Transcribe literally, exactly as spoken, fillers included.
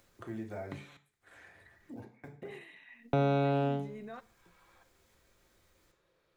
Tranquilidade. Entendi.